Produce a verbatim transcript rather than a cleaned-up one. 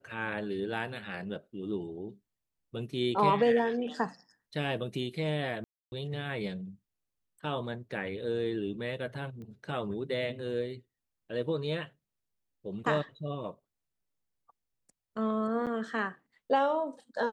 คารหรือร้านอาหารแบบหรูๆบางทีอ๋อแค่ไปร้านค่ะใช่บางทีแค่ง่ายๆอย่างข้าวมันไก่เอยหรือแม้กระทั่งข้าวหมูแดงเอยอะไรพวกเนี้ยผมก็ชค่ะอบ อ๋อค่ะแล้วเอ่อ